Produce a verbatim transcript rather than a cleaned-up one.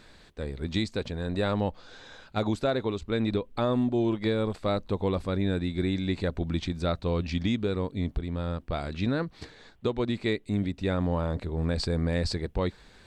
Il regista ce ne andiamo a gustare con lo splendido hamburger fatto con la farina di grilli che ha pubblicizzato oggi Libero in prima pagina. Dopodiché invitiamo anche con un sms che poi